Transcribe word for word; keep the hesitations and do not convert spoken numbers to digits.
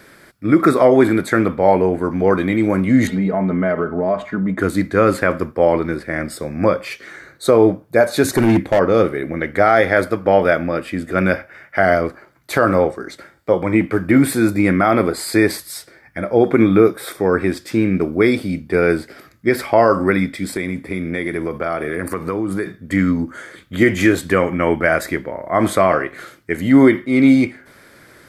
Luka's always going to turn the ball over more than anyone usually on the Maverick roster because he does have the ball in his hands so much. So that's just going to be part of it. When the guy has the ball that much, he's going to have turnovers. But when he produces the amount of assists and open looks for his team the way he does, it's hard really to say anything negative about it. And for those that do, you just don't know basketball. I'm sorry. If you in any